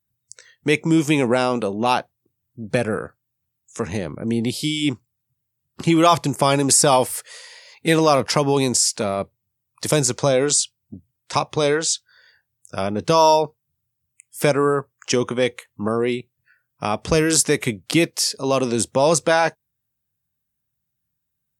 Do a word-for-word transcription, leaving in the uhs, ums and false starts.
make moving around a lot better for him. I mean, he he would often find himself in a lot of trouble against uh, defensive players, top players, uh, Nadal, Federer, Djokovic, Murray, uh, players that could get a lot of those balls back